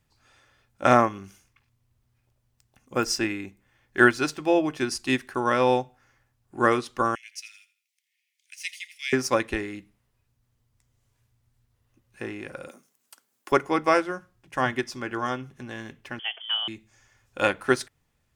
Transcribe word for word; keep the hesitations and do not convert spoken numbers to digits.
Um, let's see. Irresistible, which is Steve Carell, Rose Byrne. It's a, I think he plays like a a uh, political advisor to try and get somebody to run, and then it turns out to be uh, Chris